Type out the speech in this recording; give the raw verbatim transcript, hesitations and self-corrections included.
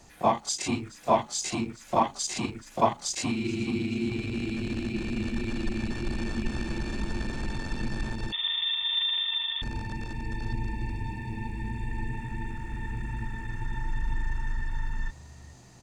Fox teeth, fox teeth, fox teeth, fox teeth.